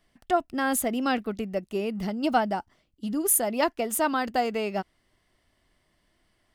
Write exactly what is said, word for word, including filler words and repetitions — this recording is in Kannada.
ಲ್ಯಾಪ್‌ಟಾಪ್‌ನ ಸರಿ ಮಾಡ್ಕೊಟ್ಟಿದ್ದಕ್ಕೆ ಧನ್ಯವಾದ. ಇದು ಸರ್ಯಾಗ್ ಕೆಲ್ಸ ಮಾಡ್ತಾ ಇದೆ ಈಗ.